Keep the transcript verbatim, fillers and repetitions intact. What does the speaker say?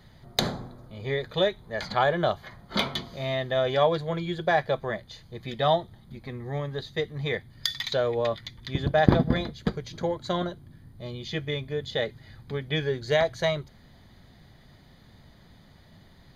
and hear it click, that's tight enough. And uh, you always want to use a backup wrench. If you don't, you can ruin this fitting here. So uh, use a backup wrench, put your Torx on it, and you should be in good shape. We'll do the exact same